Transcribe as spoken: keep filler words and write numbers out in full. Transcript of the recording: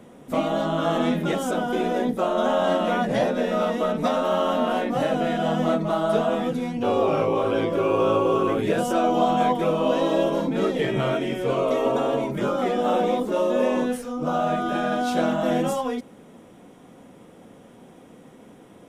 Fine, yes, I'm feeling fine. Heaven on my mind, heaven on my mind. Don't you know I wanna go? Yes, I wanna go. Milk and honey flow, milk and honey flow. Light that shines.